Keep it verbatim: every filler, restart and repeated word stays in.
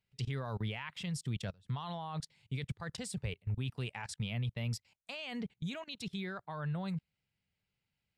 to hear our reactions to each other's monologues, you get to participate in weekly Ask Me Anythings, and you don't need to hear our annoying